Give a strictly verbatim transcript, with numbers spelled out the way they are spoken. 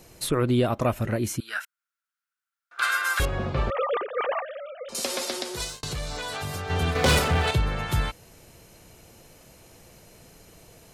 السعودية أطراف الرئيسية.